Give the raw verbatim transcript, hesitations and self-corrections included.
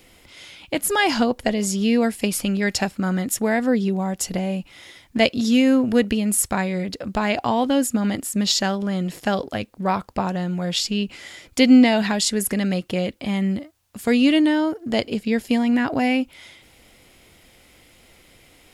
It's my hope that as you are facing your tough moments, wherever you are today, that you would be inspired by all those moments Michelle Lynn felt like rock bottom, where she didn't know how she was going to make it. And for you to know that if you're feeling that way,